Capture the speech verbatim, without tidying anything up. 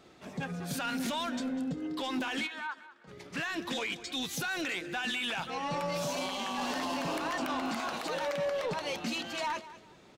Sansón con Dalila, blanco y tu sangre, Dalila.